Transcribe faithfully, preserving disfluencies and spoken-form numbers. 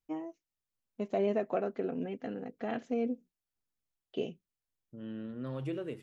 ¿Estarías de acuerdo que lo metan en la cárcel? ¿Qué? Mm, no, yo lo